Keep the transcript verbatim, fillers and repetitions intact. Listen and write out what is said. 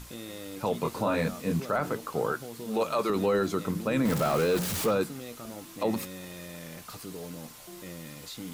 help a client in traffic court. Other lawyers are complaining about it, but